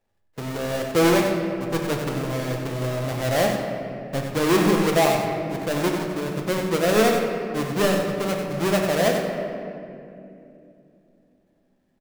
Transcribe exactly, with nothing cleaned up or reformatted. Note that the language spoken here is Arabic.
القوة وتفرق في المهارات، هتزودهم لبعض وتخليك تكون صغير وتبيع تكون كبيرة خلاص.